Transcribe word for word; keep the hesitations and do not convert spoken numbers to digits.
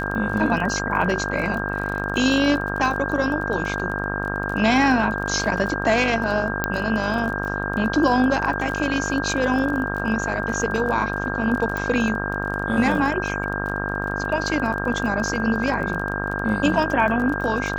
Uhum. Tava na estrada de terra e tava procurando um posto, né? A estrada de terra, nananã, muito longa, até que eles sentiram, começaram a perceber o ar ficando um pouco frio, uhum. né? Mas continuaram, continuaram seguindo viagem. Uhum. Encontraram um posto